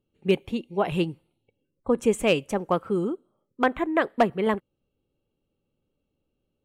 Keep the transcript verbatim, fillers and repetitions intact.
miệt thị ngoại hình. Cô chia sẻ trong quá khứ, bản thân nặng bảy mươi lăm